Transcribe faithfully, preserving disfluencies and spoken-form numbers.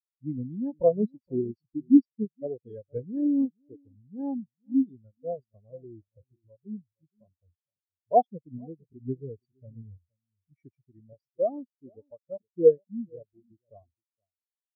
Мимо меня проносятся велосипедисты, кого-то я обгоняю, кто-то меня, и иногда останавливаюсь попить воды и фонтан. Башня понемногу приближается ко мне. Еще четыре моста, судя по карте, и я буду там.